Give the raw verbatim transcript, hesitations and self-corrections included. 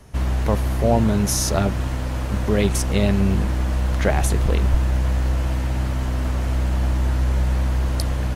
performance uh, breaks in drastically.